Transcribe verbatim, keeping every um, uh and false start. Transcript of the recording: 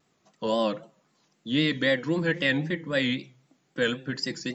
और ये बेडरूम है ten feet by twelve feet six inch